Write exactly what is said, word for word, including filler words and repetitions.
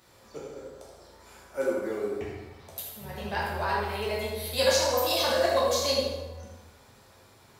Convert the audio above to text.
حلو الجو ده. وبعدين بقى في الوقعه المنيله دي يا باشا، هو في ايه حضرتك ما تاني؟